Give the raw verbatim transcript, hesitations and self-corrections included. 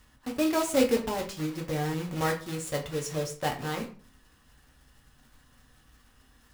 "I think I'll say good-bye to you, De Baron," the Marquise said to his host that night.